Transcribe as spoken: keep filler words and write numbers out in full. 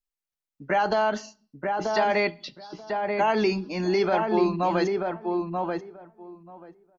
brothers brothers started started curling in Liverpool, Nova Liverpool, Nova Liverpool, Nova